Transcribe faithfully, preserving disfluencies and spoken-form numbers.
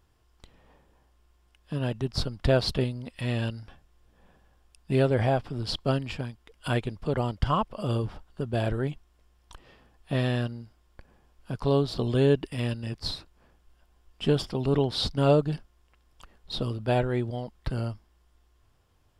And I did some testing, and the other half of the sponge I, I can put on top of the battery, and I close the lid and it's just a little snug so the battery won't uh,